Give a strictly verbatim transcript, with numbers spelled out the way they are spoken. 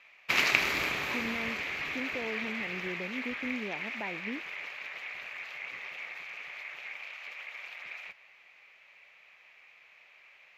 Hôm nay, chúng tôi hân hạnh gửi đến quý khán giả bài viết